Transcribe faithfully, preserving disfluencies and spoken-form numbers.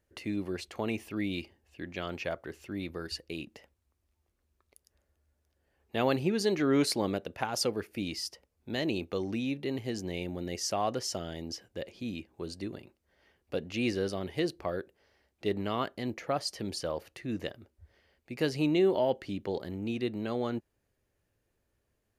two, verse twenty-three through John chapter three, verse eight. Now when he was in Jerusalem at the Passover feast, many believed in his name when they saw the signs that he was doing. But Jesus, on his part, did not entrust himself to them, because he knew all people and needed no one